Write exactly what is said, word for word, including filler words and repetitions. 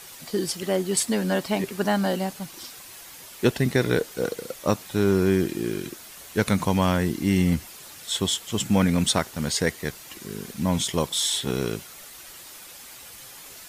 betydelse för dig just nu när du tänker på den möjligheten? Jag tänker att uh, jag kan komma i så, så småningom sakta men säkert uh, någon slags uh,